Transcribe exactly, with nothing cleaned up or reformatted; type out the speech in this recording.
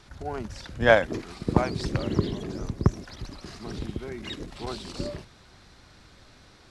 points. Yeah. Five star hotel. Must be very gorgeous.